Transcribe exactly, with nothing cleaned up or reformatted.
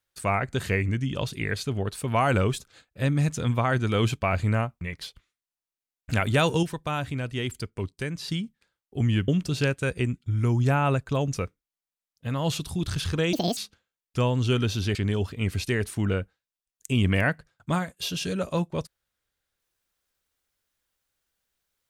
vaak degene die als eerste wordt verwaarloosd en met een waardeloze pagina niks. Nou, jouw overpagina die heeft de potentie om je om te zetten in loyale klanten. En als het goed geschreven is, dan zullen ze zich heel geïnvesteerd voelen in je merk, maar ze zullen ook wat